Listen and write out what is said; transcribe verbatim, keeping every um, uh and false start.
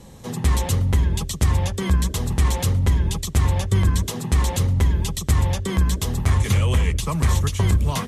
Back in L A, some restrictions apply.